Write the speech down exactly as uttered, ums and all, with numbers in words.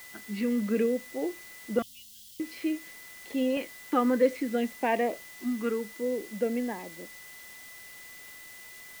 de um grupo dominante que toma decisões para um grupo dominado.